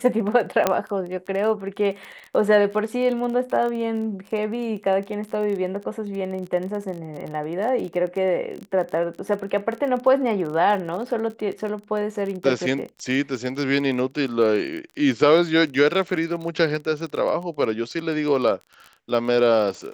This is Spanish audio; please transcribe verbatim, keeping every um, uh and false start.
ese tipo de trabajos, yo creo, porque, o sea, de por sí el mundo está bien heavy y cada quien está viviendo cosas bien intensas en, en la vida y creo que tratar, o sea, porque aparte no puedes ni ayudar, ¿no? Solo, tie- solo puedes ser Te sien- intérprete. sí, te sientes bien inútil. eh, Y, y, sabes, yo, yo he referido mucha gente a ese trabajo, pero yo sí le digo la, la mera,